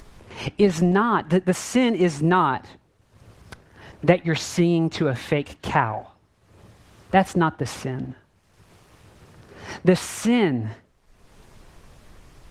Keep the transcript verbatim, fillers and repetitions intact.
is not, that the sin is not that you're singing to a fake cow. That's not the sin. The sin